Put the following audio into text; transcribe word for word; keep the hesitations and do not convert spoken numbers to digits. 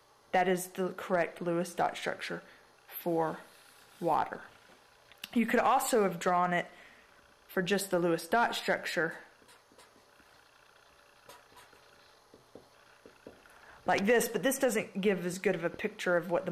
That is the correct Lewis dot structure for water. You could also have drawn it for just the Lewis dot structure like this, but this doesn't give as good of a picture of what the